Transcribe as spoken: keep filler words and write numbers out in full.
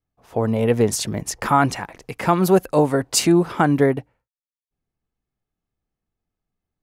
for Native Instruments Kontakt. It comes with over two hundred